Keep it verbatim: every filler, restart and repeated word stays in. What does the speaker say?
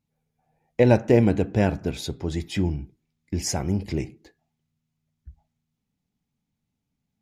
Ella tema da perder seposiziun, il san inclet.